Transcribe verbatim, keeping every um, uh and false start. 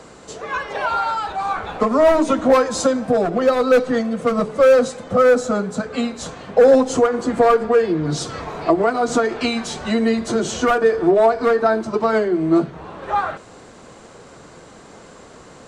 The rules are quite simple. We are looking for the first person to eat all twenty-five wings. And when I say eat, you need to shred it right the way down to the bone.